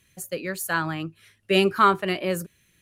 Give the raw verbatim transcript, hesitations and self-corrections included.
that you're selling, being confident is